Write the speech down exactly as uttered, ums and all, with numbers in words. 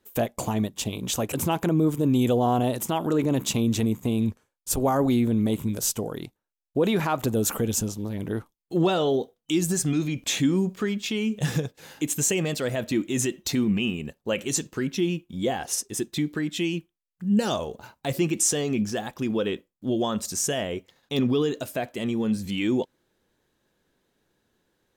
affect climate change. Like, it's not going to move the needle on it. It's not really going to change anything. So why are we even making the story? What do you have to those criticisms, Andrew? Well, is this movie too preachy? It's the same answer I have to, is it too mean? Like, is it preachy? Yes. Is it too preachy? No. I think it's saying exactly what it wants to say. And will it affect anyone's view?